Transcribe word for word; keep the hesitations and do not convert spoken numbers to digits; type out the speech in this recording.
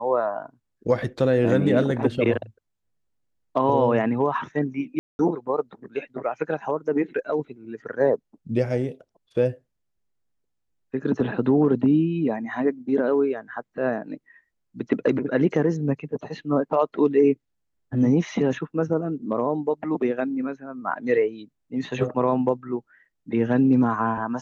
هو واحد طلع يغني يعني قال لك ده حد شبهه. يغ- اه اه، يعني هو حرفيا ليه ليه دور برضه، ليه حضور على فكره. الحوار ده بيفرق قوي في ال- في الراب. دي حقيقة. فاهم. فكره الحضور دي يعني حاجه كبيره قوي يعني، حتى يعني بتبقى بيبقى ليه كاريزما كده، تحس ان هو تقعد تقول ايه. انا مم. نفسي اشوف مثلا مروان بابلو بيغني مثلا مع امير عيد، نفسي اشوف مروان بابلو بيغني مع